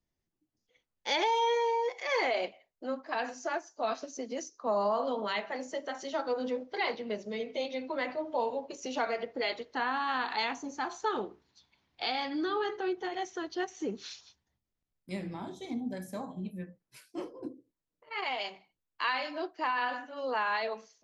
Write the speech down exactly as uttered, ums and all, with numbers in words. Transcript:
É, é. No caso, suas costas se descolam lá e parece que você está se jogando de um prédio mesmo. Eu entendi como é que o povo que se joga de prédio tá. É a sensação. É, não é tão interessante assim. Eu imagino, deve ser horrível. É. Aí, no caso, lá eu